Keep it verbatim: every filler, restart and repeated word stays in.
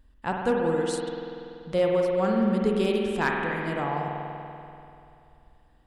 At the worst, there was one mitigating factor in it all.